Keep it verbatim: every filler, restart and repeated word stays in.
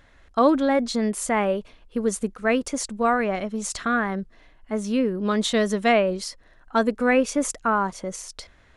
Old legends say he was the greatest warrior of his time, as you, Monsieur Sauvage, are the greatest artist.